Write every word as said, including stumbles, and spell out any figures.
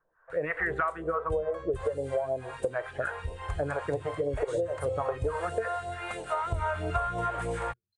And if your zombie goes away, you're getting one the next turn. And then it's going to keep getting to it until somebody's dealing with it.